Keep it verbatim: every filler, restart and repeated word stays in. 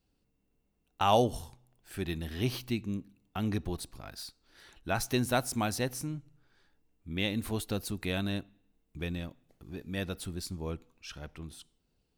Auch für den richtigen Angebotspreis. Lasst den Satz mal setzen. Mehr Infos dazu gerne. Wenn ihr mehr dazu wissen wollt, schreibt uns